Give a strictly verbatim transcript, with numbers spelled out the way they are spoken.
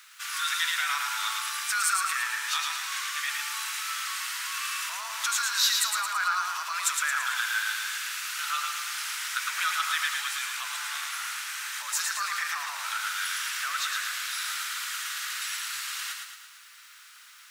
这是给你拍的，这个是要给啊那边。哦，就是信众要拜拉虎，他帮你准备好。对对对对对，就他很多庙他们那边都会是有套组的。哦，直接帮你配套好了。对对对，了解。